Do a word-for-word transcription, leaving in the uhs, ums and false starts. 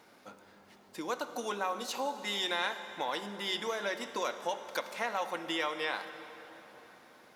ถือว่าตระกูลเรานี่โชคดีนะหมอยินดีด้วยเลยที่ตรวจพบกับแค่เราคนเดียวเนี่ย